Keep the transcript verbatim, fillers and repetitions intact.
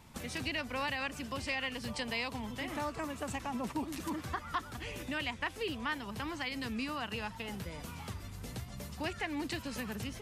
Yo quiero probar a ver si puedo llegar a los ochenta y dos como usted. Esta otra me está sacando puntos. No, la está filmando, porque estamos saliendo en vivo de Arriba Gente. ¿Cuestan mucho estos ejercicios?